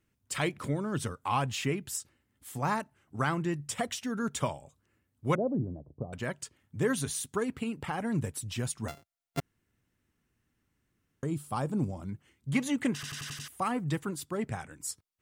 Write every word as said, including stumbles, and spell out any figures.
Tight corners or odd shapes? Flat, rounded, textured, or tall? Whatever your next project, there's a spray paint pattern that's just right. Spray five in one gives you control five different spray patterns.